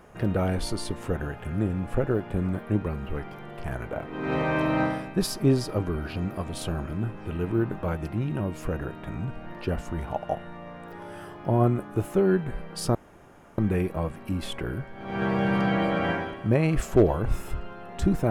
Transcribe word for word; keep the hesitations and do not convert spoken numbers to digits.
Diocese of Fredericton in Fredericton, New Brunswick, Canada. This is a version of a sermon delivered by the Dean of Fredericton, Jeffrey Hall, on the third Sunday of Easter, May fourth, two thousand.